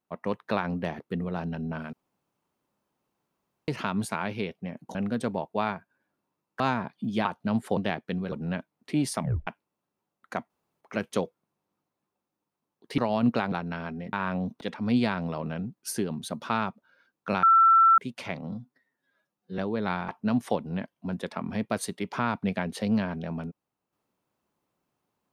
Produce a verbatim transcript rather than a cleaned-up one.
จอดรถกลางแดดเป็นเวลานานๆที่ถามสาเหตุเนี่ยนั้นก็จะบอกว่าว่าหยาดน้ำฝนแดดเป็นเวลาน่ะที่สัมผัสกับกระจกที่ร้อนกลางนานเนี่ยยางจะทำให้ยางเหล่านั้นเสื่อมสภาพกลายที่แข็งแล้วเวลาน้ำฝนเนี่ยมันจะทำให้ประสิทธิภาพในการใช้งานเนี่ยมัน